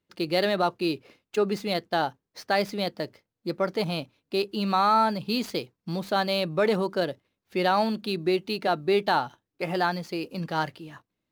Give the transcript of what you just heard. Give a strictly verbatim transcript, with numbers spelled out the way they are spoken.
کے گیارہویں باب کی چوبیسویں آیت تا ستائیسویں آیت تک یہ پڑھتے ہیں کہ ایمان ہی سے موسیٰ نے بڑے ہو کر فرعون کی بیٹی کا بیٹا کہلانے سے انکار کیا۔